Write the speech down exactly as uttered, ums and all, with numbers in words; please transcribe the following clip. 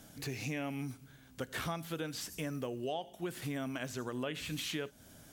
to him the confidence in the walk with him as a relationship